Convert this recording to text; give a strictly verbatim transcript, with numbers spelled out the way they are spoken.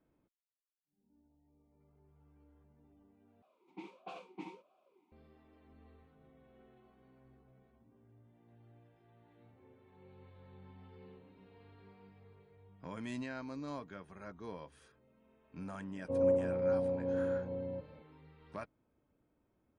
У меня много врагов, но нет мне равных.